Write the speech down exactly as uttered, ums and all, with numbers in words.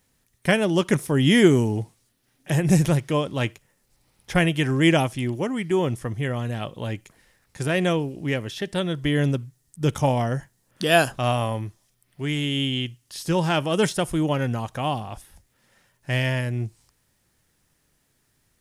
kind of looking for you, and then like go like trying to get a read off you. What are we doing from here on out? Like, because I know we have a shit ton of beer in the the car. Yeah. Um, we still have other stuff we want to knock off, and